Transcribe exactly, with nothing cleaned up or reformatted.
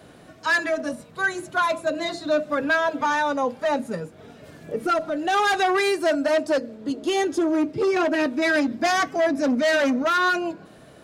under the Three Strikes Initiative for Nonviolent Offenses. And so for no other reason than to begin to repeal that very backwards and very wrong